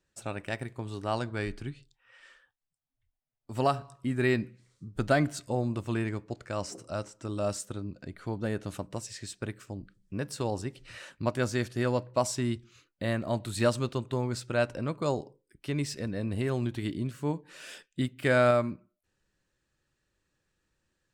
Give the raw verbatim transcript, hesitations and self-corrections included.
De kijker, ik kom zo dadelijk bij u terug. Voilà, iedereen bedankt om de volledige podcast uit te luisteren. Ik hoop dat je het een fantastisch gesprek vond, net zoals ik. Matthias heeft heel wat passie en enthousiasme tentoongespreid en ook wel kennis en, en heel nuttige info. Ik... Uh...